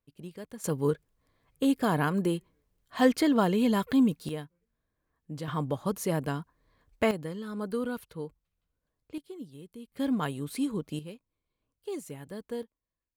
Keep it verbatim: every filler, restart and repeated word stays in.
بکری کا تصور ایک آرام دہ ہلچل والے علاقے میں کیا جہاں بہت زیادہ پیدل آمد و رفت ہو، لیکن یہ دیکھ کر مایوسی ہوتی ہے کہ زیادہ تر